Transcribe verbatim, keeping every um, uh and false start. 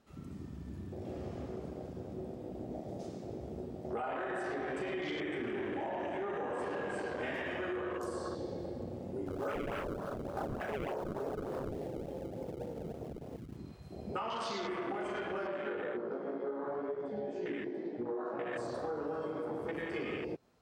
Riders can continue to walk your horses and reverse. Not you requested pleasure. You are next for eleven for fifteen.